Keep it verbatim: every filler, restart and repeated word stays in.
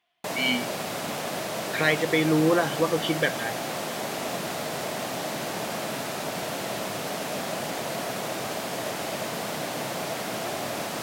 ดีใครจะไปรู้ล่ะว่าเขาคิดแบบไหน